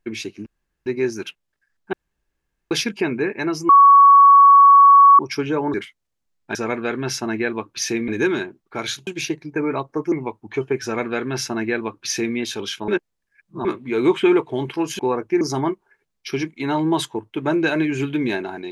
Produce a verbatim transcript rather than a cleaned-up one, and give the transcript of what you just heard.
bir şekilde gezdir. Ulaşırken de en azından o çocuğa onu der. Yani zarar vermez sana, gel bak bir sevmeni, değil mi? Karşılıklı bir şekilde böyle atladın, bak bu köpek zarar vermez sana, gel bak bir sevmeye çalış falan. Ama ya yoksa öyle kontrolsüz olarak değil zaman çocuk inanılmaz korktu. Ben de hani üzüldüm yani hani.